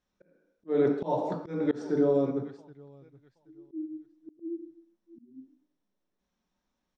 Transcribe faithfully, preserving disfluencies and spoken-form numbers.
Böyle tuhaflıklarını gösteriyorlardı.